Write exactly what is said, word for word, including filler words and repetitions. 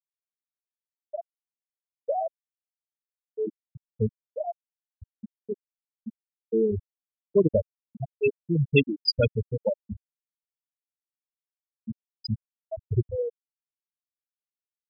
Quarterback. Maybe special football.